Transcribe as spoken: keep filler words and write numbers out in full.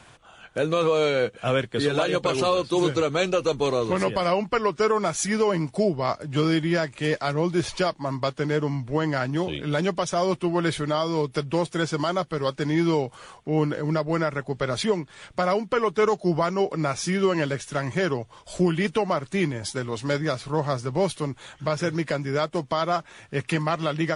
Él no, eh, a ver, que y el año pasado tuvo sí. tremenda temporada. Bueno, sí. para un pelotero nacido en Cuba, yo diría que Aroldis Chapman va a tener un buen año. Sí. El año pasado estuvo lesionado dos, tres semanas, pero ha tenido un, una buena recuperación. Para un pelotero cubano nacido en el extranjero, Julito Martínez, de los Medias Rojas de Boston, va a ser mi candidato para eh, quemar la liga